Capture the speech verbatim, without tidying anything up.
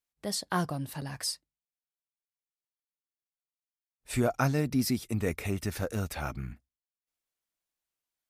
des Argon Verlags. Für alle, die sich in der Kälte verirrt haben.